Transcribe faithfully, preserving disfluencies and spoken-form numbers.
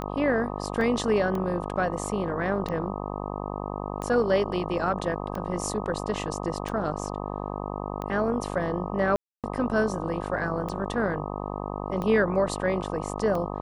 here strangely unmoved by the scene around him, so lately the object of his superstitious distrust. Alan's friend now waited composedly for Alan's return, and here, more strangely still,